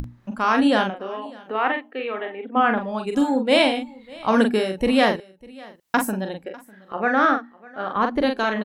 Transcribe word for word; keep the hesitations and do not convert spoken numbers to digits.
காலியானதோ துவாரகையோட நிர்மாணமோ எதுவுமே அவனுக்கு தெரியாது. ஜராசந்தனுக்கு அவனா ஆத்திரக்காரனுக்கு